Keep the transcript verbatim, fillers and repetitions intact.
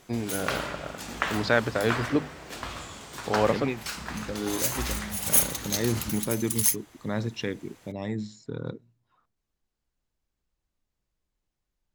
آه، المساعد بتاع يورجن كلوب وهو يا رفض. ابني ده الأهلي كان كان عايز مساعد يورجن كلوب، كان عايز تشافي، كان عايز